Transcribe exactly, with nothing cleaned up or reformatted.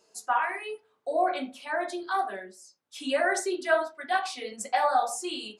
inspiring or encouraging others. Kiera C. Jones Productions, L L C